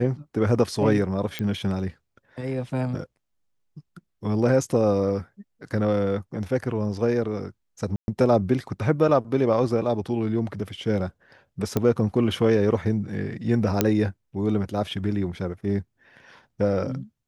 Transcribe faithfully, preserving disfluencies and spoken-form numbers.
فاهم، تبقى هدف ايوه، صغير ما يعرفش ينشن عليه. ايوه فاهم. والله يا اسطى، كان انا فاكر وانا صغير ساعة ما كنت العب بيلي، كنت احب العب بيلي بقى، عاوز العب طول اليوم كده في الشارع. بس ابويا كان كل شويه يروح ين- ينده عليا ويقول لي ما تلعبش بيلي ومش عارف ايه. ف- مم.